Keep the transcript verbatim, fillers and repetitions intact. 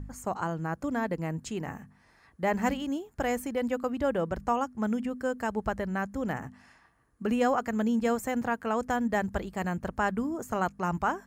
soal Natuna dengan Cina. Dan hari ini Presiden Joko Widodo bertolak menuju ke Kabupaten Natuna. Beliau akan meninjau sentra kelautan dan perikanan terpadu Selat Lampa